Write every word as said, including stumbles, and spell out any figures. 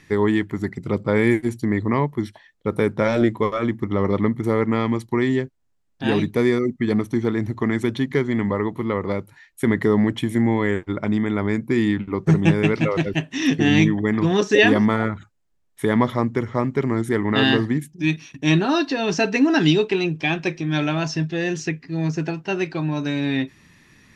de, oye, pues de qué trata esto, y me dijo, no, pues trata de tal y cual, y pues la verdad lo empecé a ver nada más por ella. Y Ay, ahorita a día de hoy pues ya no estoy saliendo con esa chica, sin embargo, pues la verdad se me quedó muchísimo el anime en la mente y lo terminé de ver, la verdad es que es muy ay, bueno. ¿cómo se Se llama? llama, se llama Hunter x Hunter, no sé si alguna vez lo has Ah, visto. sí. Eh, no, yo, o sea, tengo un amigo que le encanta, que me hablaba siempre de él, sé, como se trata de como de